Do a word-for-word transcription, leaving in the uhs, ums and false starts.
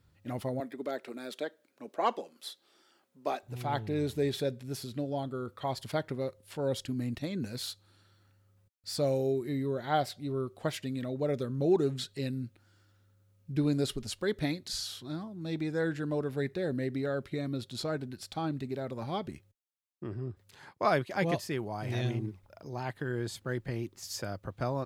You know, if I wanted to go back to an Aztec, no problems. But the mm. fact is, they said that this is no longer cost effective for us to maintain this. So you were asked, you were questioning, you know, what are their motives in doing this with the spray paints? Well, maybe there's your motive right there. Maybe R P M has decided it's time to get out of the hobby. Mm-hmm. Well, I, I well, could see why. Yeah. I mean, lacquers, spray paints, uh, propellant,